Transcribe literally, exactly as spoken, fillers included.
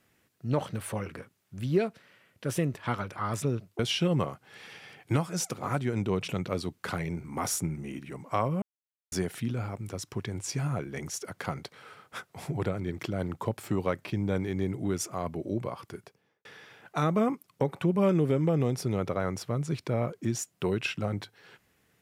noch eine Folge. Wir, das sind Harald Asel, das Schirmer. Noch ist Radio in Deutschland also kein Massenmedium, aber sehr viele haben das Potenzial längst erkannt oder an den kleinen Kopfhörerkindern in den U S A beobachtet. Aber Oktober, November neunzehnhundertdreiundzwanzig, da ist Deutschland